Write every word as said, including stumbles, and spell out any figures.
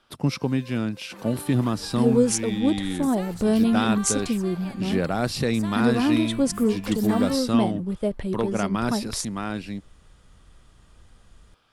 com os comediantes, confirmação de, de datas, gerasse a imagem de divulgação, programasse essa imagem.